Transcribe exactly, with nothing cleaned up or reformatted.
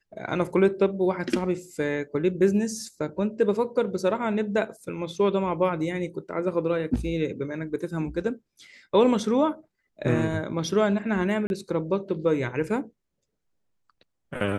انا في كليه طب وواحد صاحبي في كليه بيزنس، فكنت بفكر بصراحه نبدا في المشروع ده مع بعض. يعني كنت عايز اخد رايك فيه بما انك بتفهم وكده. اول مشروع، مم. آه، مشروع ان احنا هنعمل سكرابات طبيه، عارفها؟